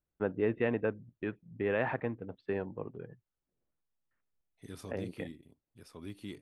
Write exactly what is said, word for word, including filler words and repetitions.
ماديات يعني، ده بي- بيريحك انت نفسيا برضو يعني. يا ايا كان. صديقي يا صديقي